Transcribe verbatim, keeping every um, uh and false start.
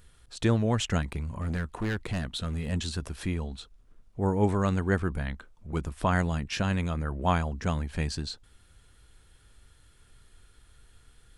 Still more striking are their queer camps on the edges of the fields, or over on the riverbank, with the firelight shining on their wild, jolly faces.